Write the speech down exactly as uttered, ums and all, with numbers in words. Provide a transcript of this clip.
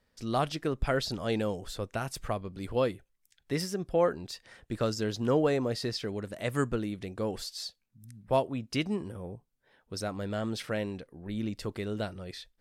logical person I know, so that's probably why. This is important because there's no way my sister would have ever believed in ghosts. What we didn't know was that my mum's friend really took ill that night.